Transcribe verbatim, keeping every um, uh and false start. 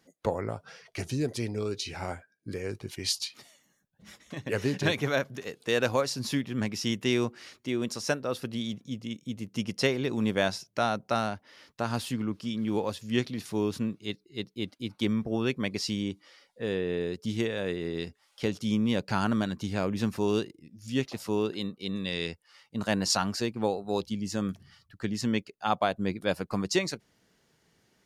boller. Kan vide, om det er noget, de har lavet bevidst. Jeg ved det. Det, kan være, det er da højst sandsynligt, man kan sige. Det er jo, det er jo interessant også, fordi i, i, det, i det digitale univers, der, der, der har psykologien jo også virkelig fået sådan et, et, et, et gennembrud, ikke? Man kan sige, øh, de her øh, Cialdini og Kahneman, de har jo ligesom fået, virkelig fået en, en, øh, en renaissance, ikke? Hvor, hvor de ligesom, du kan ligesom ikke arbejde med i hvert fald konverterings